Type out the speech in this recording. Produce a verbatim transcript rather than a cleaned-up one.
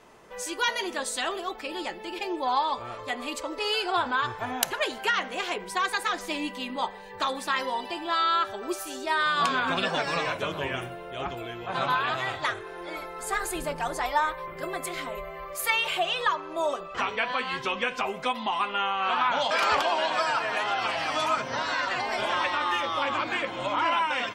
事關咧，你就想你屋企咧人丁興旺，人氣重啲咁係嘛？咁你而家人哋一係唔生生生四件喎，夠晒旺丁啦，好事啊！講得好，講得好，有道理，有道理喎。係嘛？嗱，生四隻狗仔啦，咁咪即係四喜臨門。擇日不如撞日，就今晚啦！好，好，好，好。